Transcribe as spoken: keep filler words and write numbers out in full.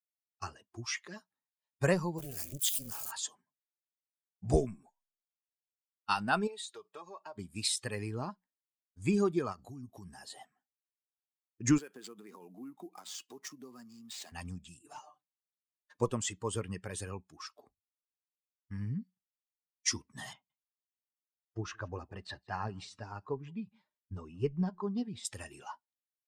Ale puška prehovorila ľudským hlasom. Bum! A namiesto toho, aby vystrelila, vyhodila guľku na zem. Giuseppe zodvihol guľku a s počudovaním sa na ňu díval. Potom si pozorne prezrel pušku. Hm? Čudné. Puška bola predsa tá istá ako vždy, no jednako nevystrelila.